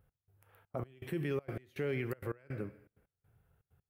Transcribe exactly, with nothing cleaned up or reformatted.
I mean, it could be like the Australian referendum.